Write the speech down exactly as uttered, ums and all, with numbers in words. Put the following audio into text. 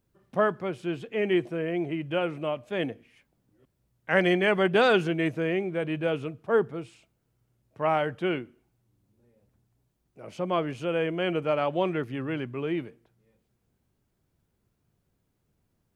purposes anything He does not finish. And He never does anything that He doesn't purpose prior to. Now, some of you said amen to that. I wonder if you really believe it.